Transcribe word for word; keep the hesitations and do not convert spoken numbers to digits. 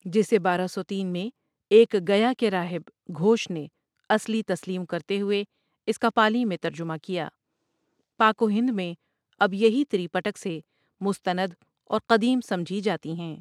جسے بارہ سو تین میں ایک گیا کے راہب گھوش نے اصلی تسلیم کرتے ہوئے اس کا پالی میں ترجمہ کیا پاک و ہند میں اب یہی تری پٹک سے مستند اور قدیم سمجھی جاتی ہیں ۔